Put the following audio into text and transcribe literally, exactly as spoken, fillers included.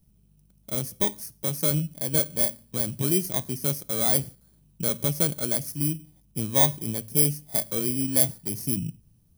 A spokesperson added that when police officers arrived, the person allegedly involved in the case had already left the scene.